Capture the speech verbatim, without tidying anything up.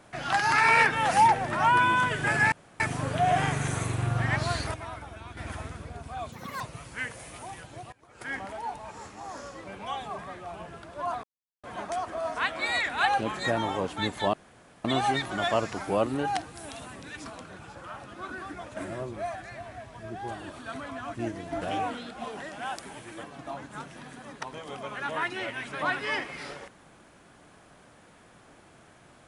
Έτσι κάνει ο Βασμίου φάναζε να πάρει το κόρνερ.